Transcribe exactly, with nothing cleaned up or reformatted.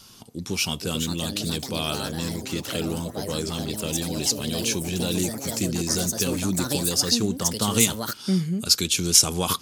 ou pour chanter en une langue qui n'est pas la mienne ou qui est très loin, comme par exemple l'italien ou l'espagnol, je suis obligé d'aller écouter des interviews, des conversations où tu n'entends rien. Mm-hmm. Parce que tu veux savoir